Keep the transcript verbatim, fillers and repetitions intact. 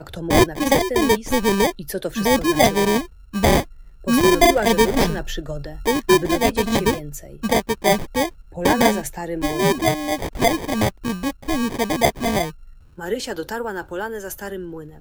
Kto mógł napisać ten list i co to wszystko znaczyło? Postanowiła, że wyruszy na przygodę, aby dowiedzieć się więcej. Polana za starym młynem. Marysia dotarła na polanę za starym młynem.